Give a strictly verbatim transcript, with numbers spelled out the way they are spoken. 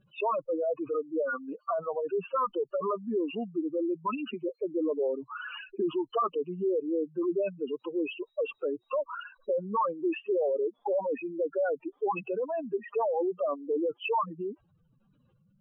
sono pagati tra due anni, hanno manifestato per l'avvio subito delle bonifiche e del lavoro. Il risultato di ieri è deludente sotto questo aspetto e noi in queste ore, come sindacati unitariamente, stiamo valutando le azioni di